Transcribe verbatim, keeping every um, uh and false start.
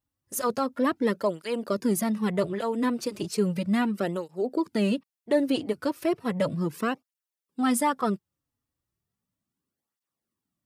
Giauto Club là cổng game có thời gian hoạt động lâu năm trên thị trường Việt Nam và nổ hũ quốc tế, đơn vị được cấp phép hoạt động hợp pháp. Ngoài ra còn